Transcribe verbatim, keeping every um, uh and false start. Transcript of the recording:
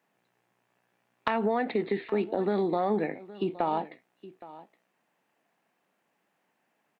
I wanted to sleep a little longer, he thought.